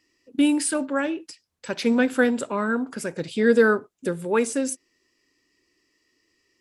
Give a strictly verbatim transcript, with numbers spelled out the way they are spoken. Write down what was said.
being so bright, touching my friend's arm because I could hear their, their voices.